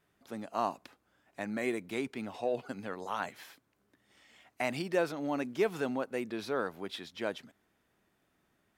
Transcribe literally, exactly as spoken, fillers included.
something up and made a gaping hole in their life. And he doesn't want to give them what they deserve, which is judgment.